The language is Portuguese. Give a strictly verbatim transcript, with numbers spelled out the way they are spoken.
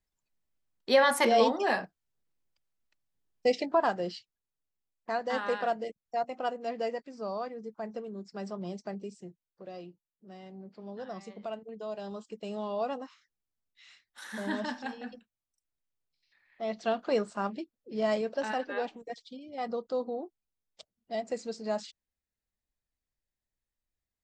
E é uma E série aí tem longa? seis temporadas. Cada Ah, temporada, cada temporada tem uns dez episódios, de quarenta minutos, mais ou menos, quarenta e cinco por aí. Não é muito longa, não. Se é. comparado com os doramas que tem uma hora, né? Então, acho que é tranquilo, sabe? E aí, outra série que eu gosto muito de assistir é Doutor Who, né? Não sei se você já assistiu.